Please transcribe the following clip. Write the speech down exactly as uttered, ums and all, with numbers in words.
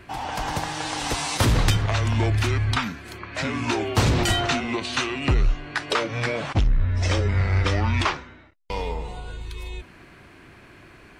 Hello baby, hello kí ló ṣẹlẹ̀ ọmọ ọmọlẹ̀.